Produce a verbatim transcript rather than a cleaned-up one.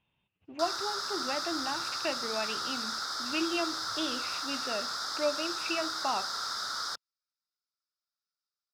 What was the weather last February in William A. Switzer Provincial Park?